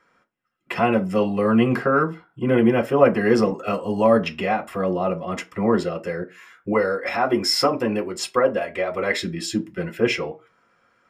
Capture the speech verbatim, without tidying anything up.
kind of the learning curve. You know what I mean? I feel like there is a, a large gap for a lot of entrepreneurs out there where having something that would spread that gap would actually be super beneficial.